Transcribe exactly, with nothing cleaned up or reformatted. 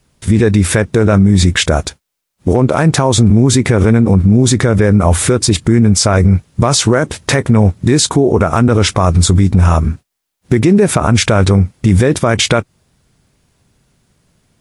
Wieder die Fête de la Musique statt. Rund tausend Musikerinnen und Musiker werden auf vierzig Bühnen zeigen, was Rap, Techno, Disco oder andere Sparten zu bieten haben. Beginn der Veranstaltung, die weltweit statt